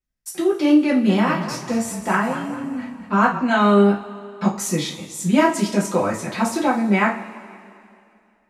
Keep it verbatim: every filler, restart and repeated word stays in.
Hast du denn gemerkt, dass dein Partner toxisch ist? Wie hat sich das geäußert? Hast du da gemerkt